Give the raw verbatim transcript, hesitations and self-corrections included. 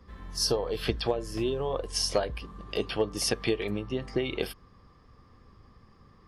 So if it was zero, it's like it will disappear immediately. If